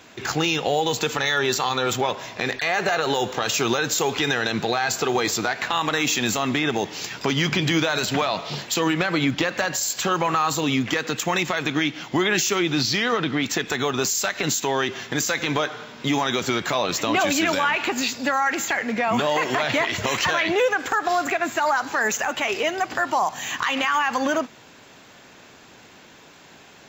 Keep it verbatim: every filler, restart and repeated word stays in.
Clean all those different areas on there as well. And add that at low pressure, let it soak in there, and then blast it away. So that combination is unbeatable. But you can do that as well. So remember, you get that turbo nozzle, you get the twenty-five degree. We're going to show you the zero degree tip that go to the second story in a second, but you want to go through the colors, don't no, you, No, you know why? Because they're already starting to go. No way. Yes. Okay. And I knew the purple was going to sell out first. Okay, in the purple, I now have a little...